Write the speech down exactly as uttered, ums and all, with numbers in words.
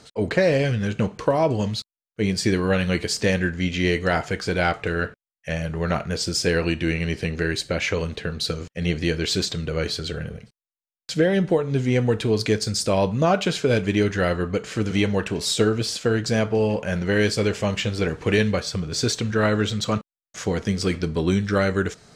okay. I mean, there's no problems, but you can see that we're running like a standard V G A graphics adapter, and we're not necessarily doing anything very special in terms of any of the other system devices or anything. It's very important the VMware Tools gets installed, not just for that video driver, but for the VMware Tools service, for example, and the various other functions that are put in by some of the system drivers and so on, for things like the Balloon driver to